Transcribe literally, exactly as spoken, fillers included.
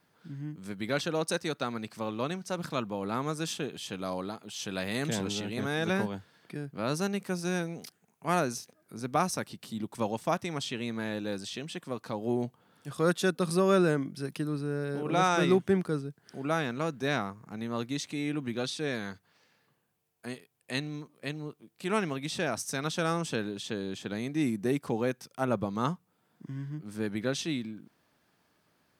ובגלל שלא הוצאתי אותם, אני כבר לא נמצא בכלל בעולם הזה שלהם, של השירים האלה. ואז אני כזה, וואלה, זה באסה, כי כאילו כבר הופעתי עם השירים האלה, זה שירים שכבר קרו. יכול להיות שתחזור אליהם, זה כאילו, זה הולך בלופים כזה. אולי, אני לא יודע. אני מרגיש כאילו, בגלל ש... אין, אין, כאילו אני מרגיש שהסצנה שלנו, של, של, של האינדי, היא די קורית על הבמה, ובגלל שהיא...